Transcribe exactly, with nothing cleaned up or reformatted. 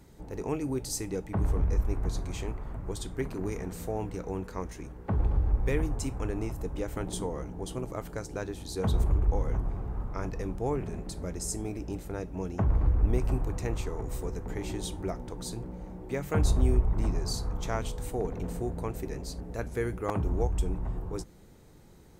that the only way to save their people from ethnic persecution was to break away and form their own country. Buried deep underneath the Biafran soil was one of Africa's largest reserves of crude oil, and emboldened by the seemingly infinite money making potential for the precious black toxin, Biafran's new leaders charged forward in full confidence that very ground they walked on was